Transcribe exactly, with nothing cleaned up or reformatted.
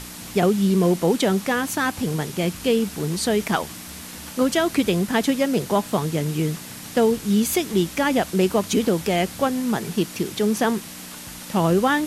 有義務保障加沙平民嘅基本需求。澳洲決定派出一名國防人員到以色列加入美國主導嘅軍民協調中心。台灣